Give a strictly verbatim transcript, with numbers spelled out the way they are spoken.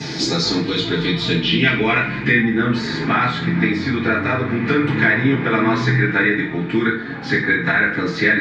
Estação com o ex-prefeito Santinho. Agora terminamos esse espaço que tem sido tratado com tanto carinho pela nossa Secretaria de Cultura, secretária Franciele.